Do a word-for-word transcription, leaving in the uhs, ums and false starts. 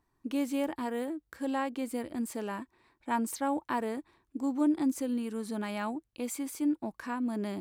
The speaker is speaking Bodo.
गेजेर आरो खोला गेजेर ओनसोला रानस्राव आरो गुबुन ओनसोलनि रुजुनायाव एसेसिन अखा मोनो।